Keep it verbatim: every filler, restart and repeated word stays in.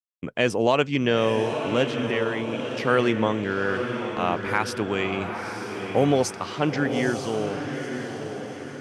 As a lot of you know, legendary Charlie Munger uh, passed away, almost one hundred years old.